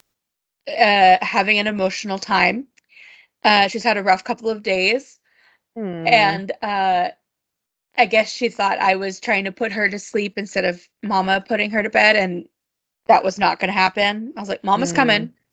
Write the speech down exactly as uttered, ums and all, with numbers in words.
uh, having an emotional time. Uh, she's had a rough couple of days. Mm. And uh, I guess she thought I was trying to put her to sleep instead of Mama putting her to bed. And that was not going to happen. I was like, Mama's mm. coming.